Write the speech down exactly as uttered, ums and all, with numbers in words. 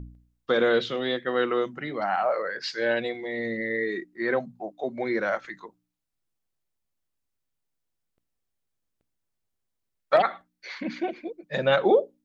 pero eso había que verlo en privado. Ese anime era un poco muy gráfico. Ah, en, uh,